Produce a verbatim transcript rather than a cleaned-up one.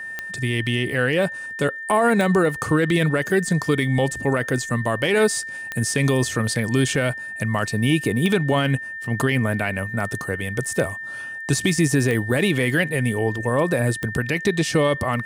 to the A B A area. There are a number of Caribbean records, including multiple records from Barbados and singles from Saint Lucia and Martinique, and even one from Greenland. I know, not the Caribbean, but still. The species is a ready vagrant in the Old World and has been predicted to show up on